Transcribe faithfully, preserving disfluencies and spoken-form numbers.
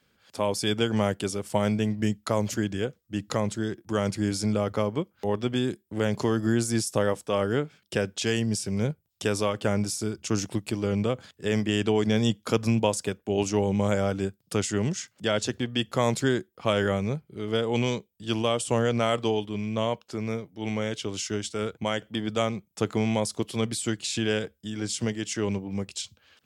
Tavsiye ederim herkese. Finding Big Country diye. Big Country Brent Reeves'in lakabı. Orada bir Vancouver Grizzlies taraftarı Cat James isimli. Keza kendisi çocukluk yıllarında N B A'de oynayan ilk kadın basketbolcu olma hayali taşıyormuş. Gerçek bir Big Country hayranı ve onu yıllar sonra nerede olduğunu, ne yaptığını bulmaya çalışıyor. İşte Mike Bibby'den takımın maskotuna bir sürü kişiyle iletişime geçiyor onu bulmak için.